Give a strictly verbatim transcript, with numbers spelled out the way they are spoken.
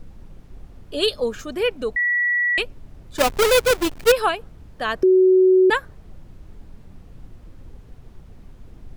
এই ওষুধের দোকানে চকোলেটও বিক্রি হয় তা তো না।